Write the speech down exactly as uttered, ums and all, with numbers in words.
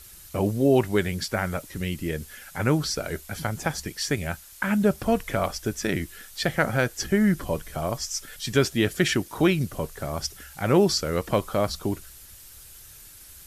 award-winning stand-up comedian, and also a fantastic singer and a podcaster too. Check out her two podcasts. She does the Official Queen podcast and also a podcast called